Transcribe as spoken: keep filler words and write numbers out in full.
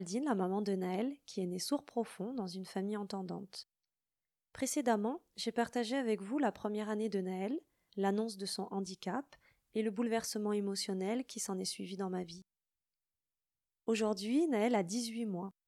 Géraldine, la maman de Naël, qui est née sourd profond dans une famille entendante. Précédemment, j'ai partagé avec vous la première année de Naël, l'annonce de son handicap et le bouleversement émotionnel qui s'en est suivi dans ma vie. Aujourd'hui, Naël a dix-huit mois